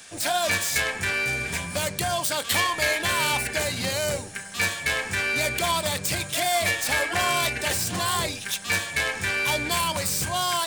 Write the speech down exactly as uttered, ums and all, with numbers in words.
The girls are coming after you. You got a ticket to ride the snake, and now it's slightly